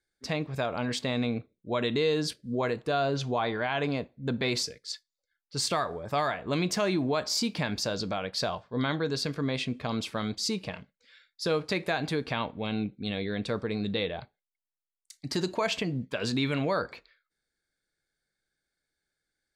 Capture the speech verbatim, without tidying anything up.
tank without understanding what it is, what it does, why you're adding it, the basics. To start with, all right, let me tell you what C Chem says about Excel. Remember, this information comes from C Chem. So take that into account when, you know, you're interpreting the data. To the question, does it even work?